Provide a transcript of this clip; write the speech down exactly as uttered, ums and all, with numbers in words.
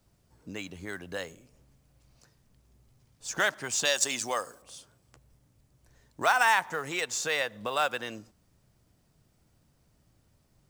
need to hear today. Scripture says these words. Right after he had said, beloved, in